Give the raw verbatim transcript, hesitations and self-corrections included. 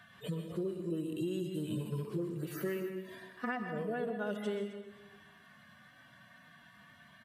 completely easy and completely free. I haven't read about this.